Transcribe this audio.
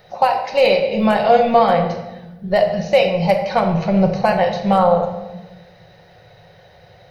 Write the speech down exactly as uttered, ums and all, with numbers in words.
quite clear in my own mind that the thing had come from the planet Mull.